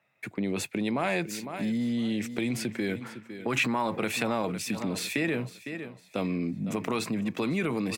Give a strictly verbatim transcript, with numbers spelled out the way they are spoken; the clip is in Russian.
не воспринимает, и, в принципе, очень мало профессионалов действительно в сфере. Там вопрос не в дипломированности,